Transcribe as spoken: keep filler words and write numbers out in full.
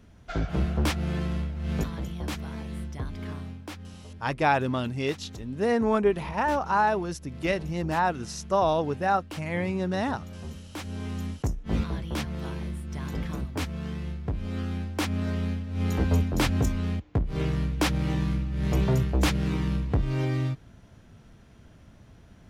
I got him unhitched and then wondered how I was to get him out of the stall without carrying him out.